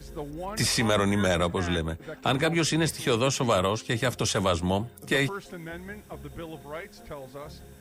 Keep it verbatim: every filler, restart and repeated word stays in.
τη σήμερον ημέρα, όπως λέμε. Αν κάποιος είναι στοιχειωδώς σοβαρός και έχει αυτοσεβασμό και έχει...